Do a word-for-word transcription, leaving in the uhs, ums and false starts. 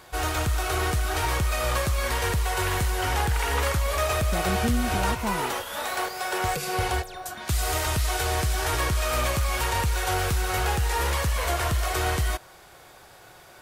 seventeen black out.